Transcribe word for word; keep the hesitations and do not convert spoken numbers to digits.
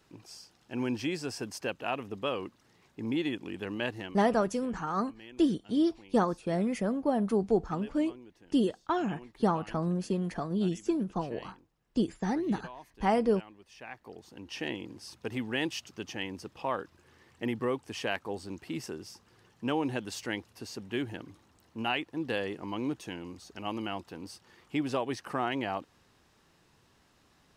And when Jesus had stepped out of the boat, immediately there met him. 来到经堂，第一要全神贯注不旁窥，第二要诚心诚意信奉我，第三呢，排队。But he wrenched the chains apart, and he broke the shackles in pieces. No one had the strength to subdue him. Night and day among the tombs and on the mountains, he was always crying out.